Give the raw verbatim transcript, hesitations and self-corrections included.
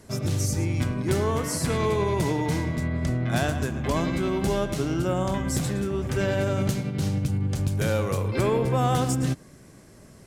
See your soul and then wonder what belongs to them. There are robots that